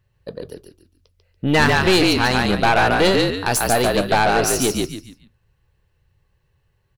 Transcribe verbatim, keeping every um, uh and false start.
نحوه تعیین برنده از طریق بررسی